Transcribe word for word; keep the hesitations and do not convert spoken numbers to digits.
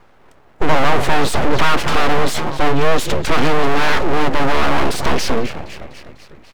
The loafers and dark patterns were used for hanging that near the railway station.